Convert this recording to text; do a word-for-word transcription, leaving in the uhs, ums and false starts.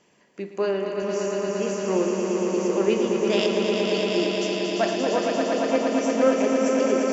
People, this role is already dead at age, but you already forget this role at this age.